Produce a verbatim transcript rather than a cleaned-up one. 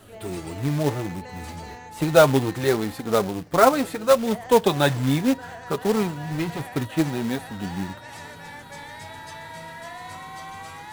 то его не может быть на земле. Всегда будут левые, всегда будут правые, всегда будет кто-то над ними, который метит в причинное место дубинкой.